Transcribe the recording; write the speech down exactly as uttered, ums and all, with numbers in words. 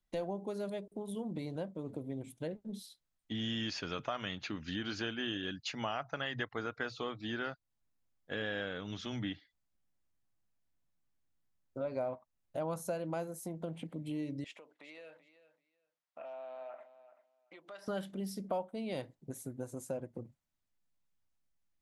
Tem alguma coisa a ver com zumbi, né? Pelo que eu vi nos trailers. Isso, exatamente. O vírus ele, ele te mata, né? E depois a pessoa vira é, um zumbi. Legal. É uma série mais assim, então, tipo de distopia. Ah, e o personagem principal, quem é desse, dessa série toda?